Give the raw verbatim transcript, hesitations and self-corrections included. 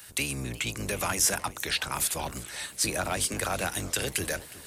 demütigenderweise abgestraft worden. Sie erreichen gerade ein Drittel der